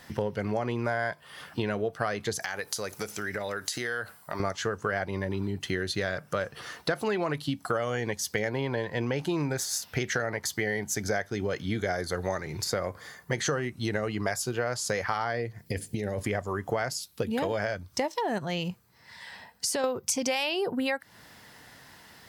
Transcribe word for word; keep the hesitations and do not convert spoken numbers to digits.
People have been wanting that. You know, we'll probably just add it to like the three dollar tier. I'm not sure if we're adding any new tiers yet, but definitely want to keep growing, expanding, and, and making this Patreon experience exactly what you guys are wanting. So make sure, you know, you message us, say hi. If, you know, if you have a request, like, yeah, go ahead. Definitely. So today we are